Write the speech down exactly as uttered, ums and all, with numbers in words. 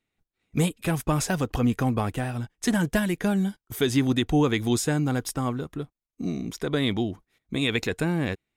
Mais quand vous pensez à votre premier compte bancaire, tu sais, dans le temps à l'école, là, vous faisiez vos dépôts avec vos scènes dans la petite enveloppe. Là. Hum, c'était bien beau. Mais avec le temps,